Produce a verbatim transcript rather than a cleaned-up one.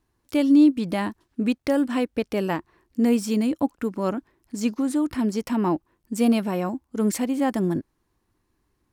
पेटेलनि बिदा विट्ठल भाई पेटेला नैजिनै अक्ट'बर जिगुजौ थामजिथामआव जेनेभायाव रुंसारि जादोंमोन।